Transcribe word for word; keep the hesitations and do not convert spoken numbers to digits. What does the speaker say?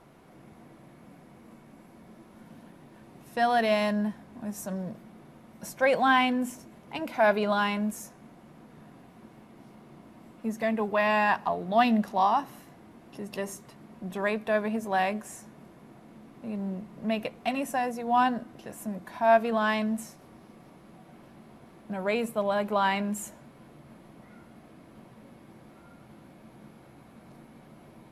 Fill it in with some straight lines and curvy lines. He's going to wear a loincloth, which is just draped over his legs. You can make it any size you want, just some curvy lines. I'm going to raise the leg lines.